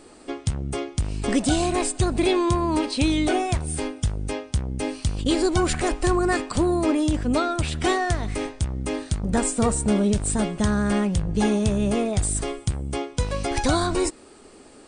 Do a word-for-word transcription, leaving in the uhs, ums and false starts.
Где растет дремучий лес, избушка там на курьих ножках, да сосны вьются до небес. Кто вы...